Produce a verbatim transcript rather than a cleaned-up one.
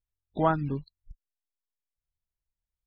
¿Cuándo?